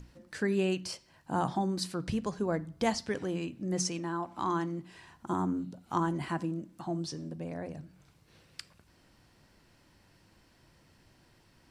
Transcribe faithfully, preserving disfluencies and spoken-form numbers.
create uh, homes for people who are desperately missing out on um, on having homes in the Bay Area.